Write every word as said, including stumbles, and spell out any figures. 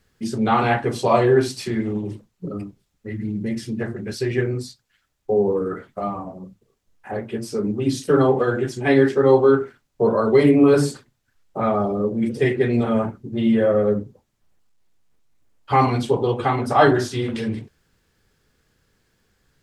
some non-active flyers to uh, maybe make some different decisions, or um, get some lease turnover, get some hangar turnover for our waiting list. Uh, we've taken uh, the uh, comments, what little comments I received, and